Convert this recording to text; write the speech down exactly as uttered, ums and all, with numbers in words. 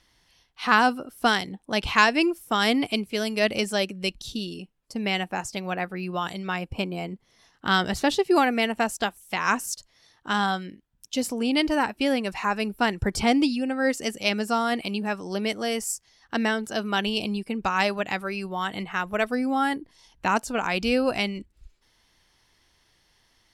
Have fun. Like having fun and feeling good is like the key to manifesting whatever you want, in my opinion. Um, especially if you want to manifest stuff fast. Um, just lean into that feeling of having fun. Pretend the universe is Amazon and you have limitless amounts of money and you can buy whatever you want and have whatever you want. That's what I do. And